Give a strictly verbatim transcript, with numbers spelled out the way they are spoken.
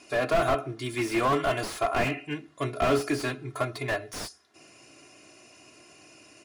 Später hatten die Vision eines vereinten und ausgesöhnten Kontinents.